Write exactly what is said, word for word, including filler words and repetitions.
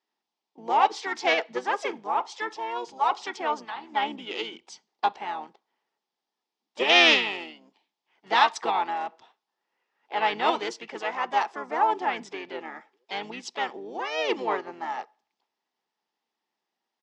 Lobster tail, does that say lobster tails? Lobster tails nine ninety-eight a pound. Dang! That's gone up. And I know this because I had that for Valentine's Day dinner. And we spent way more than that.